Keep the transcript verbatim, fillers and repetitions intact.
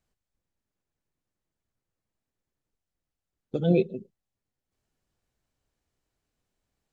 करेंगे।